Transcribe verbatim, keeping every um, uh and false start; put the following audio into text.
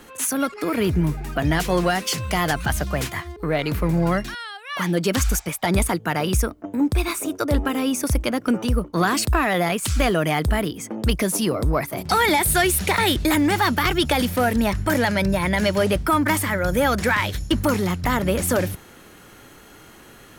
Solo tu ritmo. Con Apple Watch, cada paso cuenta. ¿Ready for more? Cuando llevas tus pestañas al paraíso, un pedacito del paraíso se queda contigo. Lash Paradise de L'Oréal Paris. Because you're worth it. Hola, soy Sky, la nueva Barbie California. Por la mañana me voy de compras a Rodeo Drive. Y por la tarde surf.